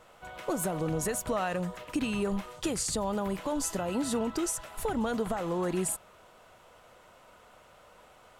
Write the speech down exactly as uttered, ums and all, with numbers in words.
Os alunos exploram, criam, questionam e constroem juntos, formando valores,